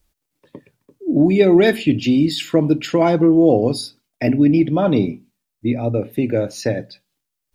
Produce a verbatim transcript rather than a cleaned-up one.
"We are refugees from the tribal wars, and we need money," the other figure said.